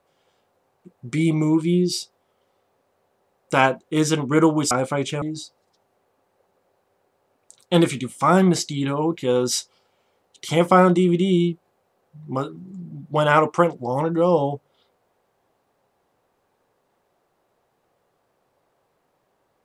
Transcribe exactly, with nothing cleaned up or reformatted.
B movies that isn't riddled with sci-fi challenges. And if you do find Mosquito, because you can't find on D V D, went out of print long ago.